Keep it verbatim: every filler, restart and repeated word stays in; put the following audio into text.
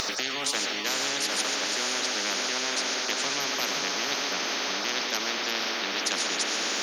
colectivos, entidades, asociaciones, federaciones que forman parte directa o indirectamente en dichas fiestas.